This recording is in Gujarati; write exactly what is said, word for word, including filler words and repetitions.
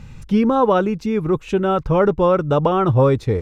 સ્કિમા વાલિચી વૃક્ષના થડ પર દબાણ હોય છે.